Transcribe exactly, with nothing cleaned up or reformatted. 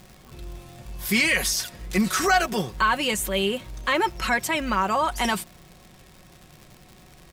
Fierce! Incredible! Obviously. I'm a part-time model and a